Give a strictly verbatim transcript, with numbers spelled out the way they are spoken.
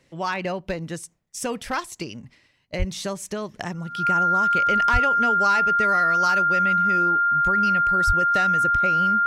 wide open, just so trusting. And she'll still, I'm like, you got to lock it. And I don't know why, but there are a lot of women who bringing a purse with them is a pain.